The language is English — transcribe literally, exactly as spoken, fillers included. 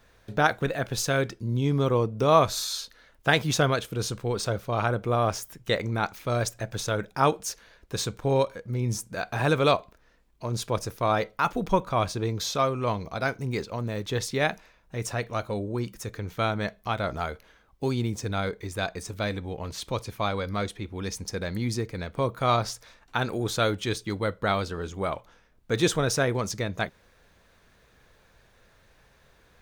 Back with episode numero dos. Thank you so much for the support so far. I had a blast getting that first episode out. The support means a hell of a lot on Spotify. Apple Podcasts are being so long. I don't think it's on there just yet. They take like a week to confirm it. I don't know. All you need to know is that it's available on Spotify, where most people listen to their music and their podcasts, and also just your web browser as well. But just want to say once again, thank